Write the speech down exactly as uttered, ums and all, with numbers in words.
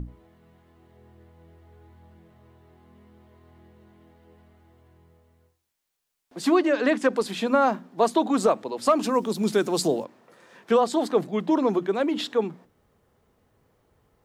Сегодня лекция посвящена Востоку и Западу, в самом широком смысле этого слова. В философском, в культурном, в экономическом.